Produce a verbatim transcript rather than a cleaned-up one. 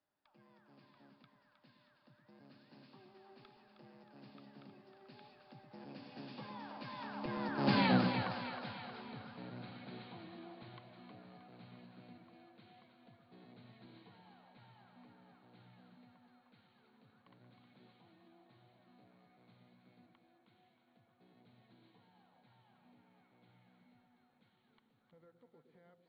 Now there are a couple of tabs